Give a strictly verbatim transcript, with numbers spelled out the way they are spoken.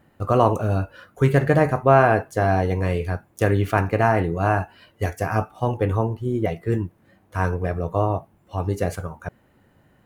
แล้วก็ลองเอ่อคุยกันก็ได้ครับว่าจะยังไงครับจะ refund ก็ได้หรือว่าอยากจะอัปห้องเป็นห้องที่ใหญ่ขึ้นทางโรงแรมเราก็พร้อมที่จะสนองครับ